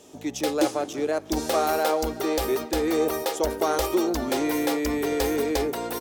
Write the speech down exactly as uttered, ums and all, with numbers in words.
que te leva direto para um T B T, só faz doer.